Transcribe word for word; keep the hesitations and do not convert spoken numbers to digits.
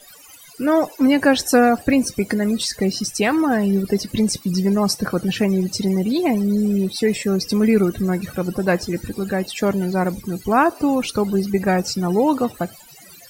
Ну, мне кажется, в принципе, экономическая система и вот эти принципы девяностых в отношении ветеринарии, они все еще стимулируют многих работодателей предлагать черную заработную плату, чтобы избегать налогов,